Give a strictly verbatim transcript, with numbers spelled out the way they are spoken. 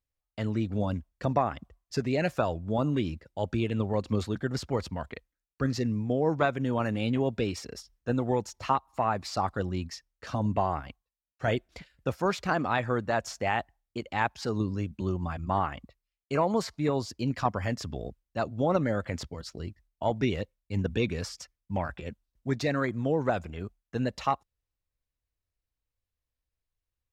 and League One combined. So the N F L, one league, albeit in the world's most lucrative sports market, brings in more revenue on an annual basis than the world's top five soccer leagues combined, right? The first time I heard that stat, it absolutely blew my mind. It almost feels incomprehensible that one American sports league, albeit in the biggest market, would generate more revenue than the top